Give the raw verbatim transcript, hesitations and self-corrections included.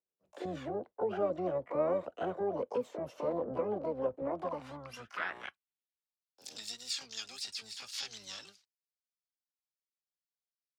qui joue aujourd'hui encore un rôle essentiel dans le développement de la vie musicale. Les éditions Birdou, c'est une histoire familiale